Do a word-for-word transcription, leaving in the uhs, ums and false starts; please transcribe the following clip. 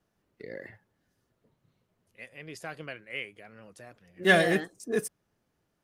Here. And he's talking about an egg. I don't know what's happening here. Yeah, yeah. it's it's